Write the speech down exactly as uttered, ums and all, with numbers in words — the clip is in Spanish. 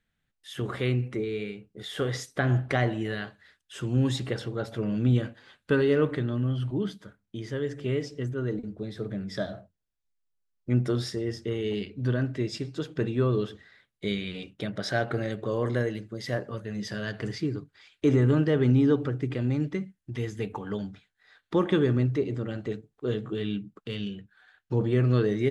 Su gente, eso es tan cálida, su música, su gastronomía, pero hay algo que no nos gusta. ¿Y sabes qué es? Es la delincuencia organizada. Entonces, eh, durante ciertos periodos eh, que han pasado con el Ecuador, la delincuencia organizada ha crecido. ¿Y de dónde ha venido prácticamente? Desde Colombia. Porque obviamente durante el, el- el- el gobierno de